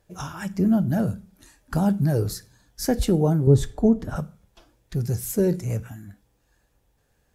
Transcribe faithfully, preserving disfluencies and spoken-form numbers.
I do not know. God knows. Such a one was caught up to the third heaven.